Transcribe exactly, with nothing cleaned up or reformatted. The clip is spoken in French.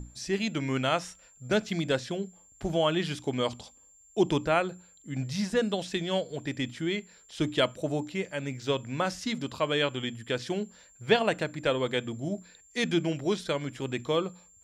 Série de menaces, d'intimidation pouvant aller jusqu'au meurtre. Au total, une dizaine d'enseignants ont été tués, ce qui a provoqué un exode massif de travailleurs de l'éducation vers la capitale Ouagadougou et de nombreuses fermetures d'écoles,